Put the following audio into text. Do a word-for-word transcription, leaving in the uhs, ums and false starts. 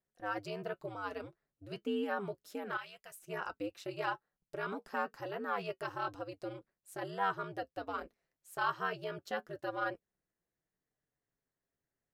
राजेन्द्रकुमारं द्वितीयमुख्यनायकस्य अपेक्षया प्रमुखखलनायकः भवितुं सल्लाहं दत्तवान्, साहाय्यं च कृतवान्।